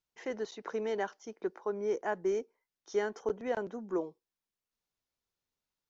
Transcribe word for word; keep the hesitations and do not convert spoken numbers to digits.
fait de supprimer l'article premier A B qui introduit un doublon.